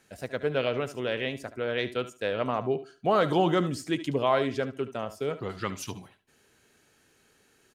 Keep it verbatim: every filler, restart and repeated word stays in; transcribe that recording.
sa copine de rejoindre sur le ring, ça pleurait et tout, c'était vraiment beau. Moi, un gros gars musclé qui braille, j'aime tout le temps ça. Ouais, j'aime ça, moi.